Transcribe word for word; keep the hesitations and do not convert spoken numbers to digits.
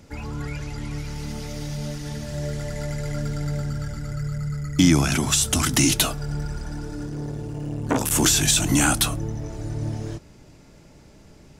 Io ero stordito. Ho forse sognato.